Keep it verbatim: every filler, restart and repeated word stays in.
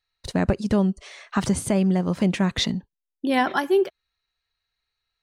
software, but you don't have the same level of interaction. Yeah, I think